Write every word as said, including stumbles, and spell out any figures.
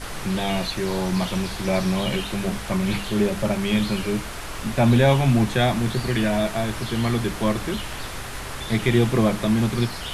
gimnasio, masa muscular, ¿no? Es como también es prioridad para mí, entonces también le hago mucha, mucha prioridad a este tema de los deportes. He querido probar también otros